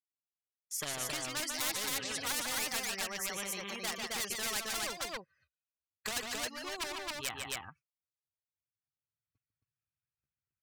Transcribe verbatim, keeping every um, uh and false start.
So, because most hashtags are already coming up when they do that because they're like, oh, good, good, cool. Yeah, yeah.